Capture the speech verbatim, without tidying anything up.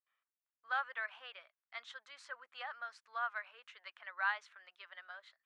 Love it or hate it, and she'll do so with the utmost love or hatred that can arise from the given emotion.